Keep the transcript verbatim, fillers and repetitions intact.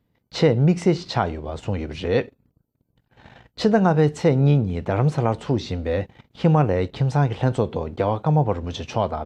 che mixage cha yuwa song yubre. Chidangabe che nini dharamsalar tsu shimbe Himalaya kimsangi lenzo do yawa kamabar muji choda